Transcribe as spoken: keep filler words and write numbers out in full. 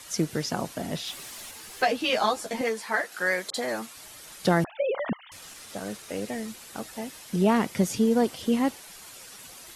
super selfish. But he also, his heart grew too. Darth Darth Vader. Okay. Yeah, because he like he had